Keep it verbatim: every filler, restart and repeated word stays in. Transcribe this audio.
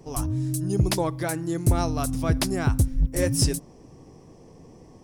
Ни много, ни мало, два дня эти